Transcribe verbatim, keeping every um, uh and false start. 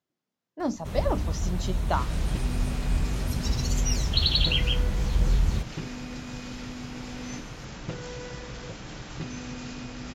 Non sapevo fossi in città.